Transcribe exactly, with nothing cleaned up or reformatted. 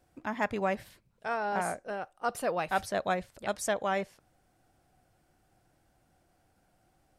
A happy wife. Uh, uh, uh, upset wife. Upset wife. Yep. Upset wife.